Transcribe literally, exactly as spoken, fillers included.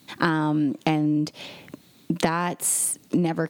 Um, and that's never